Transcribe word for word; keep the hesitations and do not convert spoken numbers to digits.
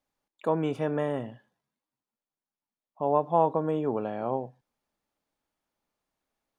ก็มีแค่แม่ เพราะว่าพ่อก็ไม่อยู่แล้ว